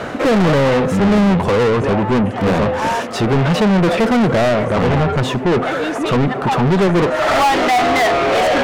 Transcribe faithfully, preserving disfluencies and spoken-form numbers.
때문에 쓰는 거예요, 대부분. 그래서 지금 하시는 게 최선이다라고 생각하시고 정, 그 정기적으로